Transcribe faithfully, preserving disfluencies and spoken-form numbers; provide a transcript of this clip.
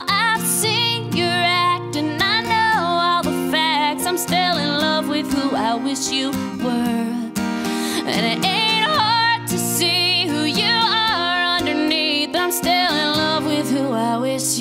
I've seen your act and I know all the facts. I'm still in love with who I wish you were, and it ain't hard to see who you are underneath. I'm still in love with who I wish you were.